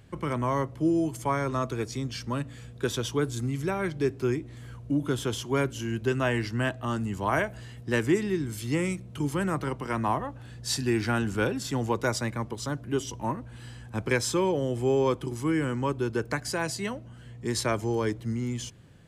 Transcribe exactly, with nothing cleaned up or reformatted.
Preneur pour faire l'entretien du chemin, que ce soit du nivelage d'été ou que ce soit du déneigement en hiver. La Ville il vient trouver un entrepreneur, si les gens le veulent, si on votait à cinquante pour cent plus un. Après ça, on va trouver un mode de taxation et ça va être mis